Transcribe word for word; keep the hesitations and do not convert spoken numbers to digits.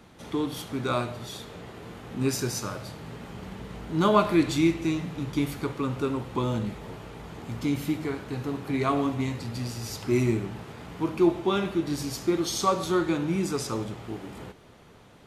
todos os cuidados necessários. Não acreditem em quem fica plantando pânico, em quem fica tentando criar um ambiente de desespero, porque o pânico e o desespero só desorganiza a saúde pública.